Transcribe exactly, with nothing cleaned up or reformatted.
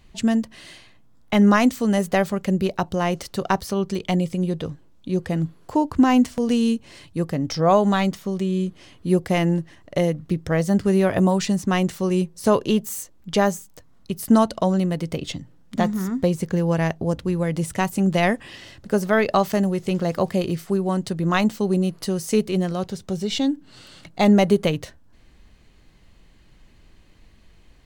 management. And mindfulness, therefore, can be applied to absolutely anything you do. You can cook mindfully, you can draw mindfully, you can uh, be present with your emotions mindfully. So it's just, it's not only meditation. That's mm-hmm. basically what I, what we were discussing there. Because very often we think like, okay, if we want to be mindful, we need to sit in a lotus position and meditate.